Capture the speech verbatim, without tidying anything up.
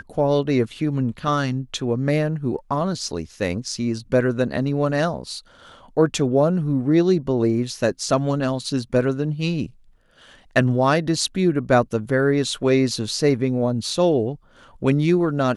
quality of humankind to a man who honestly thinks he is better than anyone else, or to one who really believes that someone else is better than he? And why dispute about the various ways of saving one's soul when you are not